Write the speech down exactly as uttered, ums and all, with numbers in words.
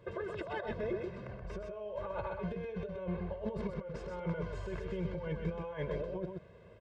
the first time, I think. So uh, I did um, almost my best time at sixteen point nine.